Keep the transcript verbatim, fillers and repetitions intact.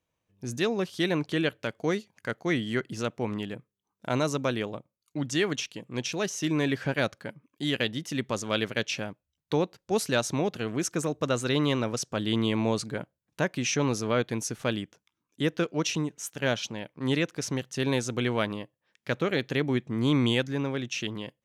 Сделала Хелен Келлер такой, какой ее и запомнили. Она заболела. У девочки началась сильная лихорадка, и родители позвали врача. Тот после осмотра высказал подозрение на воспаление мозга. Так еще называют энцефалит. И это очень страшное, нередко смертельное заболевание, которое требует немедленного лечения.